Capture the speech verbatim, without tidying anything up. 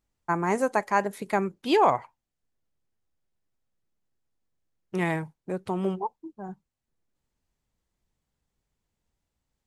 Tá mais atacada, fica pior. É, eu tomo um.